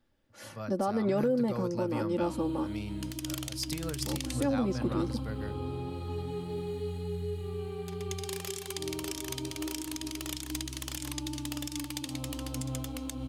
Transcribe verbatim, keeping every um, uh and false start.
But 나는 uh, 여름에 간 건 아니라서 막 I mean, uh, Steelers team without Ben Roethlisberger.